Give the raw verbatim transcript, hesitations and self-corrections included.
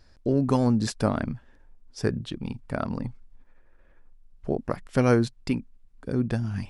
"All gone this time," said Jimmy calmly. "Poor black fellows think go die."